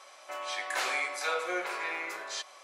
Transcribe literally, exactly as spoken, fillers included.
She cleans up her cage.